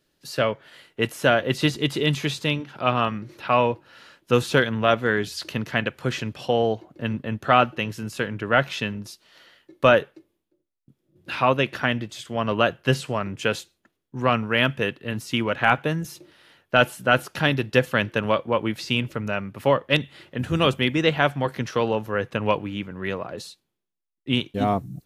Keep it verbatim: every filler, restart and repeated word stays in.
So it's uh, it's just it's interesting um, how those certain levers can kind of push and pull and, and prod things in certain directions, but how they kind of just want to let this one just run rampant and see what happens. That's that's kind of different than what, what we've seen from them before. And and who knows, maybe they have more control over it than what we even realize. Yeah.